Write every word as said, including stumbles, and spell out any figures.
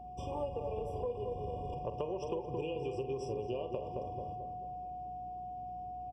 Чего это происходит? От того, что грязью забился радиатор.